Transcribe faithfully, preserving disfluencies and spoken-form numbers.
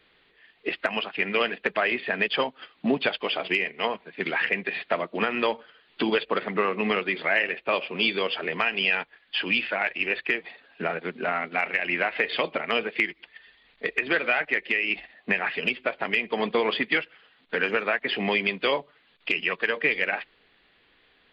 estamos haciendo en este país, se han hecho muchas cosas bien, ¿no? Es decir, la gente se está vacunando. Tú ves, por ejemplo, los números de Israel, Estados Unidos, Alemania, Suiza, y ves que la, la, la realidad es otra, ¿no? Es decir, es verdad que aquí hay negacionistas también, como en todos los sitios, pero es verdad que es un movimiento que yo creo que gracias